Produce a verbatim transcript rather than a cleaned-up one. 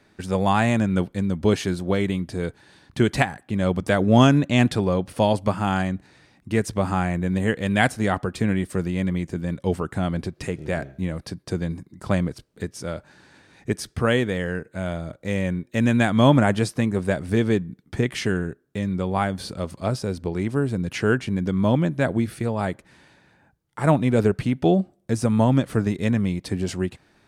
There's the lion in the in the bushes waiting to to attack, you know, but that one antelope falls behind, gets behind, and there and that's the opportunity for the enemy to then overcome and to take mm-hmm. that, you know, to, to then claim its its uh its prey there. Uh, and and in that moment, I just think of that vivid picture in the lives of us as believers in the church, and in the moment that we feel like I don't need other people, is a moment for the enemy to just wreak.